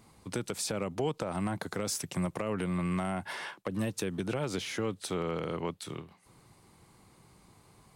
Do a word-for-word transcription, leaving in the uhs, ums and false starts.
Вот эта вся работа, она как раз-таки направлена на поднятие бедра за счет вот,